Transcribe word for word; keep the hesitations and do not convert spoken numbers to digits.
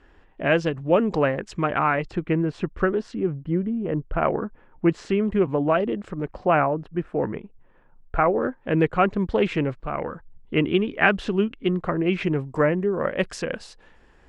as at one glance my eye took in the supremacy of beauty and power which seemed to have alighted from the clouds before me. Power and the contemplation of power, in any absolute incarnation of grandeur or excess,